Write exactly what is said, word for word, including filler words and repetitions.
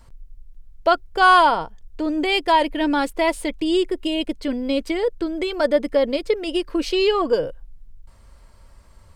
पक्का! तुं'दे कार्यक्रम आस्तै सटीक केक चुनने च तुं'दी मदद करने च मिगी खुशी होग।